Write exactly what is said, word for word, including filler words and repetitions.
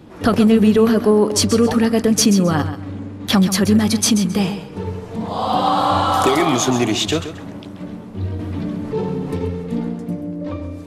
덕인을 위로하고 집으로 돌아가던 진우와 경철이 마주치는데 여긴 무슨 일이시죠?